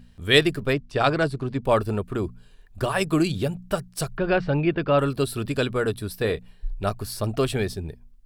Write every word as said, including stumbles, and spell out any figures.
వేదికపై త్యాగరాజ కృతి పాడుతున్నప్పుడు గాయకుడు ఎంత చక్కగా సంగీతకారులతో శృతి కలిపాడో చూస్తే నాకు సంతోషమేసింది.